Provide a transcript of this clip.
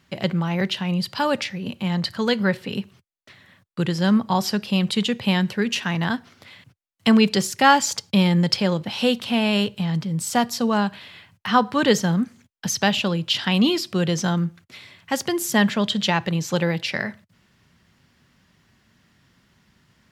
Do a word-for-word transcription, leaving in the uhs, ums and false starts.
admire Chinese poetry and calligraphy. Buddhism also came to Japan through China, and we've discussed in The Tale of the Heikei and in Setsuwa how Buddhism, especially Chinese Buddhism, has been central to Japanese literature.